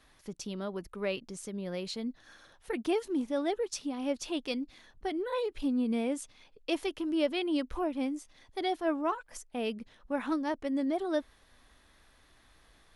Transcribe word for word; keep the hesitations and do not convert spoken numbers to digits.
Fatima, with great dissimulation. "Forgive me the liberty I have taken, but my opinion is, if it can be of any importance, that if a roc's egg were hung up in the middle of